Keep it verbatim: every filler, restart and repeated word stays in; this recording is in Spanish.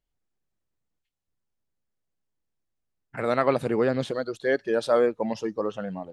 Perdona, con la zarigüeya no se mete usted, que ya sabe cómo soy con los animales.